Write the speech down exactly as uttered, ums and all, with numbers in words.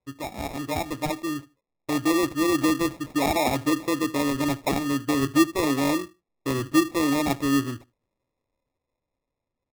I'm glad the Vikings, they did really good this to Seattle. I did say that they were going to finally, they were due for a win. They were due for a win after losing